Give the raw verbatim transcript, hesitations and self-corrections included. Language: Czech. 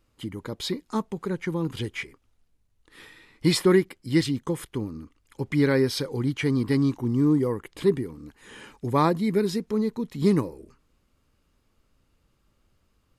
ti do kapsy a pokračoval v řeči. Historik Jiří Kovtun, opíraje se o líčení deníku New York Tribune, uvádí verzi poněkud jinou.